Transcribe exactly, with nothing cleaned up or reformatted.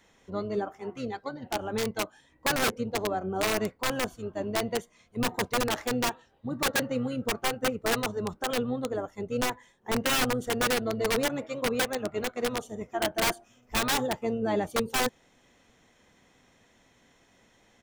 donde la Argentina, con el Parlamento, con los distintos gobernadores, con los intendentes, hemos construido una agenda muy potente y muy importante y podemos demostrarle al mundo que la Argentina ha entrado en un sendero en donde gobierne quien gobierne, lo que no queremos es dejar atrás jamás la agenda de las infancias.